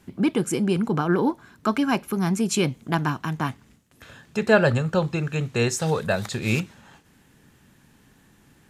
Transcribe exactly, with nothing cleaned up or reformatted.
biết được diễn biến của bão lũ, có kế hoạch phương án di chuyển đảm bảo an toàn. Tiếp theo là những thông tin kinh tế xã hội đáng chú ý.